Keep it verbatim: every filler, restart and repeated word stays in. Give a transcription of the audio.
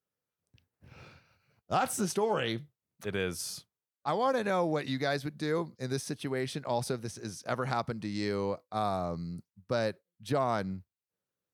That's the story. It is. I want to know what you guys would do in this situation. Also, if this has ever happened to you. Um, but John,